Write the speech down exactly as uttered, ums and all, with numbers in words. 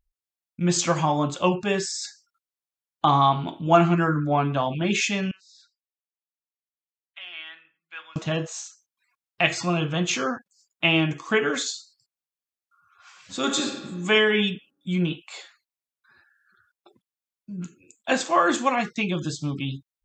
Mister Holland's Opus, um, one oh one Dalmatians, and Bill and Ted's Excellent Adventure, and Critters. So it's just very unique. As far as what I think of this movie,